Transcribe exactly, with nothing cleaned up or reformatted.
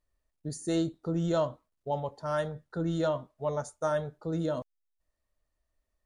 You say client one more time, client one last time, client.